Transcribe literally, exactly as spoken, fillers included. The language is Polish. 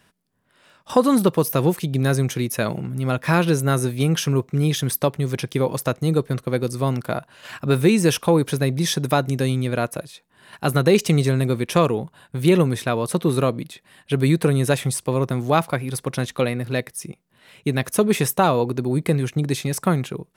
Chodząc do podstawówki, gimnazjum czy liceum, niemal każdy z nas w większym lub mniejszym stopniu wyczekiwał ostatniego piątkowego dzwonka, aby wyjść ze szkoły i przez najbliższe dwa dni do niej nie wracać. A z nadejściem niedzielnego wieczoru wielu myślało, co tu zrobić, żeby jutro nie zasiąść z powrotem w ławkach i rozpoczynać kolejnych lekcji. Jednak co by się stało, gdyby weekend już nigdy się nie skończył?